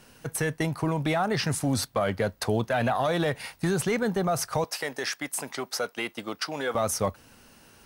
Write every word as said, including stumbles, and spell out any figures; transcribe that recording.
Den kolumbianischen Fußball, der Tod einer Eule. Dieses lebende Maskottchen des Spitzenclubs Atlético Junior war sorgfältig